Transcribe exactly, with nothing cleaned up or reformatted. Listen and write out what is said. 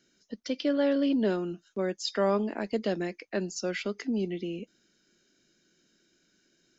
Particularly known for its strong academic and social community.